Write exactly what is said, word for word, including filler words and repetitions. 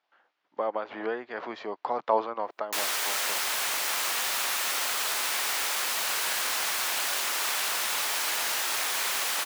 But must be very careful. She will call thousand of times.